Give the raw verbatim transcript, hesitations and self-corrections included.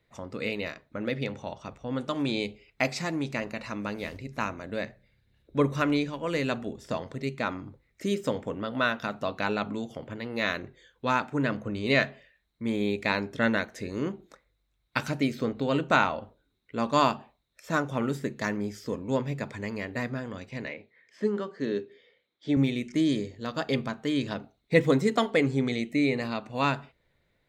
ของตัวเองเนี่ยมันไม่เพียงพอครับเพราะมันต้องมีแอคชั่นมีการกระทำบางอย่างที่ตามมาด้วยบทความนี้เขาก็เลยระบุสองพฤติกรรมที่ส่งผลมากๆครับต่อการรับรู้ของพนักงานว่าผู้นำคนนี้เนี่ยมีการตระหนักถึงอคติส่วนตัวหรือเปล่าแล้วก็สร้างความรู้สึกการมีส่วนร่วมให้กับพนักงานได้มากน้อยแค่ไหนซึ่งก็คือ humility แล้วก็ empathy ครับเหตุผลที่ต้องเป็น humility นะครับเพราะว่า